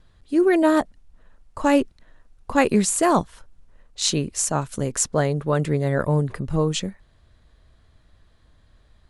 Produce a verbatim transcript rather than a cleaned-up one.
You were not quite, quite yourself, she softly explained, wondering at her own composure.